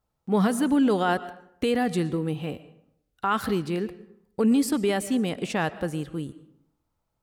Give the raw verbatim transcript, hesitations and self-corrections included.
مہذب اللغات تیرہ جلدوں میں ہے، آخری جلد انیس سو بیاسی میں اشاعت پذیر ہوئی۔